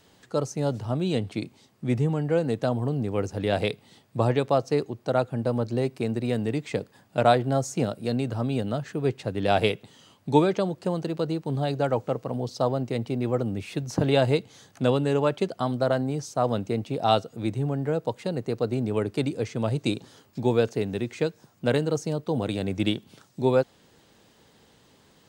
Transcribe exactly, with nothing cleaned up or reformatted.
पुष्करसिंह धामी यांची विधिमंडळ नेता म्हणून निवड झाली आहे। भाजपाचे उत्तराखंडमधले केंद्रीय निरीक्षक राजनाथ सिंह यांनी धामी यांना शुभेच्छा दिल्या आहेत। गोव्याच्या मुख्यमंत्रीपदी पुन्हा एकदा डॉक्टर प्रमोद सावंत यांची निवड निश्चित झाली आहे। नवनिर्वाचित आमदारांनी सावंत यांची आज विधिमंडळ पक्षनेतेपदी निवड केली अशी माहिती गोव्याचे निरीक्षक नरेंद्र सिंह तोमर यांनी दिली। गोव्यात